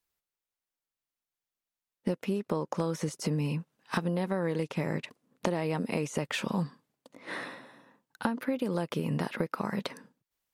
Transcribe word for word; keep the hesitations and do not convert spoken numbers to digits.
The people closest to me have never really cared that I am asexual. I'm pretty lucky in that regard.